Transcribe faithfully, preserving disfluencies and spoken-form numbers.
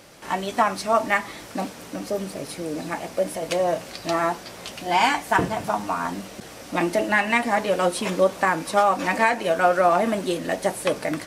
อันนี้ตามชอบนะน้ำน้ำส้มสายชูนะคะแอปเปิลไซเดอร์นะคะและสามแทนความหวานหลังจากนั้นนะคะเดี๋ยวเราชิมรสตามชอบนะคะเดี๋ยวเรารอให้มันเย็นแล้วจัดเสิร์ฟกัน